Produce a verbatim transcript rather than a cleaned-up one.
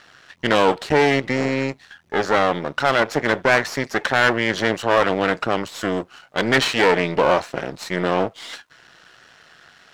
You know, K D is um, kind of taking a backseat to Kyrie and James Harden when it comes to initiating the offense, you know.